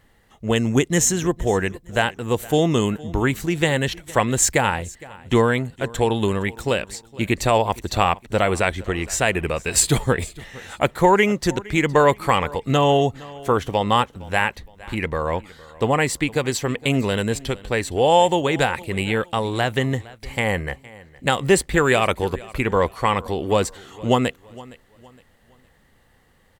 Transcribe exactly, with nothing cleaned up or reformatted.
when witnesses reported that the full moon briefly vanished from the sky during a total lunar eclipse. You could tell off the top that I was actually pretty excited about this story. According to the Peterborough Chronicle, no, first of all, not that Peterborough. The one I speak of is from England, and this took place all the way back in the year eleven ten. Now, this periodical, the Peterborough Chronicle, was one that